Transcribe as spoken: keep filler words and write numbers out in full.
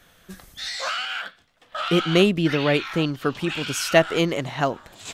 It may be the right thing for people to step in and help.